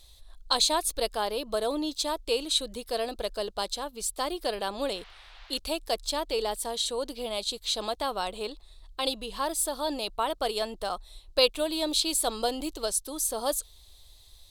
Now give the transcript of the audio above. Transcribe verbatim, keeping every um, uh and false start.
अशाच प्रकारे बरौनीच्या तेल शुद्धीकरण प्रकल्पाच्या विस्तारीकरणामुळे इथे कच्च्या तेलाचा शोध घेण्याची क्षमता वाढेल आणि बिहारसह नेपाळपर्यंत पेट्रोलियमशी संबंधित वस्तू सहज